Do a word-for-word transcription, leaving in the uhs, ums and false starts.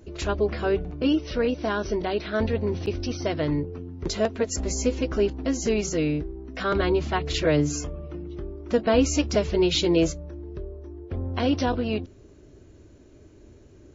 Trouble code B three eight five seven. Interpret specifically Isuzu car manufacturers. The basic definition is A W